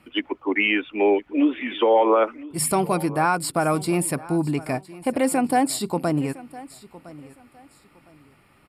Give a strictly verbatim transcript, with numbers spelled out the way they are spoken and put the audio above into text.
de turismo, nos isola. Estão convidados para a audiência pública representantes de companhias.